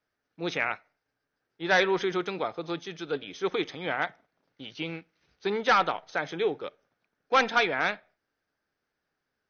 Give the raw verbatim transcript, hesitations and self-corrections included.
目前啊，一带一路税收征管合作机制的理事会成员已经增加到三十六个，观察员